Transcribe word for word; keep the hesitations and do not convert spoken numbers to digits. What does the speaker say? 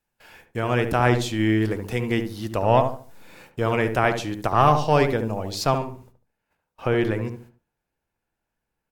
讓我哋帶住聆聽嘅耳朵，讓我哋帶住打開嘅內心去領